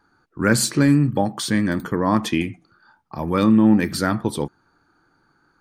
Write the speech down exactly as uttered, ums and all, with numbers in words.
Wrestling, boxing, and karate are well-known examples of